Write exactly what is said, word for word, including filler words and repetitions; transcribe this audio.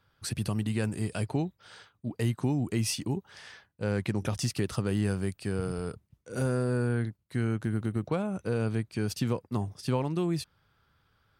C'est Peter Milligan et Aiko, ou Aiko, ou A C O, euh, qui est donc l'artiste qui avait travaillé avec... Euh, euh, que, que, que, que quoi euh, Avec Steve... Non, Steve Orlando, oui.